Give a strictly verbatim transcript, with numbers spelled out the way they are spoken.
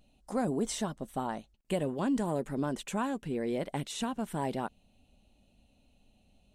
grow with Shopify. Get a one dollar per month trial period at shopify dot com.